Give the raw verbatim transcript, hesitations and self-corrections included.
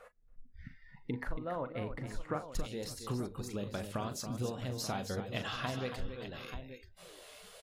In Cologne, a constructivist group was led by Franz Wilhelm Seiberg and Heinrich Rinne.